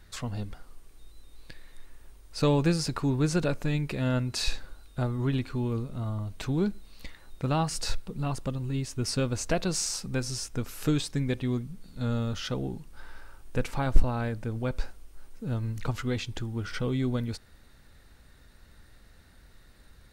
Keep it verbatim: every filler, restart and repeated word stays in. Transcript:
from him. So this is a cool wizard, I think, and a really cool uh, tool. The last, last but not least, the server status. This is the first thing that you will uh, show, that Firefly, the web um, configuration tool, will show you when you